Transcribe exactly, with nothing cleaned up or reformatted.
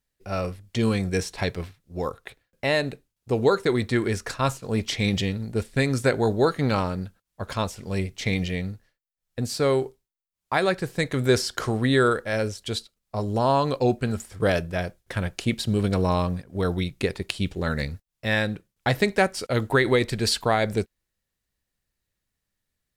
of doing this type of work. And the work that we do is constantly changing. The things that we're working on are constantly changing. And so I like to think of this career as just a long open thread that kind of keeps moving along, where we get to keep learning. And I think that's a great way to describe the